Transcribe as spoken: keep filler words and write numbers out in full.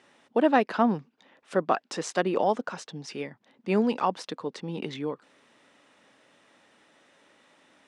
What have I come for but to study all the customs here? The only obstacle to me is York.